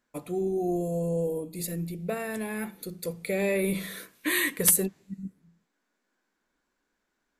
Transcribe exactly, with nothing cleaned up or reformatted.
Ma tu ti senti bene? Tutto ok? Che senti?